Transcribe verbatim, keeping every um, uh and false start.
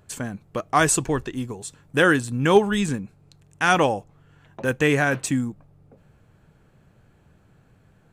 fan, but I support the Eagles. There is no reason at all that they had to